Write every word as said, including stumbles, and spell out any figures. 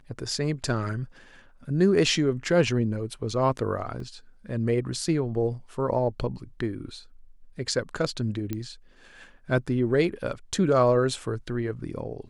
At the same time, a new issue of Treasury notes was authorized and made receivable for all public dues, except custom duties, at the rate of two dollars for three of the old.